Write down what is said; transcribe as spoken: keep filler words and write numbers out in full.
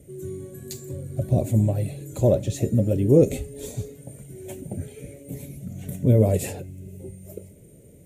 Apart from my collar just hitting the bloody work. We're right.